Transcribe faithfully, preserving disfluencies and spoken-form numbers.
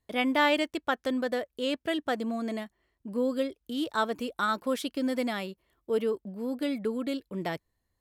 രണ്ടായിരത്തിപത്തൊൻപത് April പതിമൂന്നിന് Google ഈ അവധി ആഘോഷിക്കുന്നതിനായി ഒരു ഗൂഗിൾ ഡൂഡിൽ ഉണ്ടാക്കി.